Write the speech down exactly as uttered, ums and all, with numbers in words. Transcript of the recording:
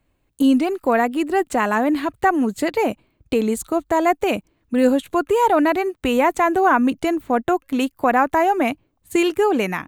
ᱤᱧᱨᱮᱱ ᱠᱚᱲᱟ ᱜᱤᱫᱽᱨᱟᱹ ᱪᱟᱞᱟᱣᱮᱱ ᱦᱟᱯᱛᱟ ᱢᱩᱪᱟᱹᱫ ᱨᱮ ᱴᱮᱞᱤᱥᱠᱳᱯ ᱛᱟᱞᱟᱛᱮ ᱵᱨᱤᱦᱚᱥᱯᱚᱛᱤ ᱟᱨ ᱚᱱᱟᱨᱮᱱ ᱯᱮᱭᱟ ᱪᱟᱸᱫᱳᱣᱟᱜ ᱢᱤᱫᱴᱟᱝ ᱯᱷᱚᱴᱚ ᱠᱞᱤᱠ ᱠᱚᱨᱟᱣ ᱛᱟᱭᱚᱢᱮ ᱥᱤᱞᱜᱟᱹᱣ ᱞᱮᱱᱟ ᱾